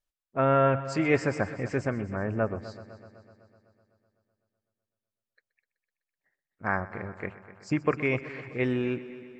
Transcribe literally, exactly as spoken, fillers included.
Ah, sí, es esa, es esa misma, es la dos. Ah, ok, ok. Sí, porque el,